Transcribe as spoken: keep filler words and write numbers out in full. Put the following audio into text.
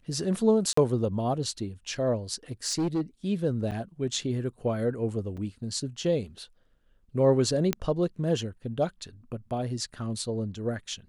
His influence over the modesty of Charles exceeded even that which he had acquired over the weakness of James, nor was any public measure conducted but by his counsel and direction.